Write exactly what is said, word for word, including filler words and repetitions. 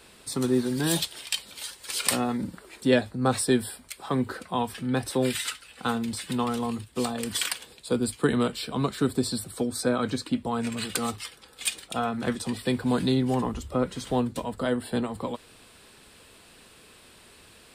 Some of these in there. Um, yeah, massive hunk of metal and nylon blades. So there's pretty much, I'm not sure if this is the full set, I just keep buying them as I go. Um, every time I think I might need one, I'll just purchase one, but I've got everything. I've got like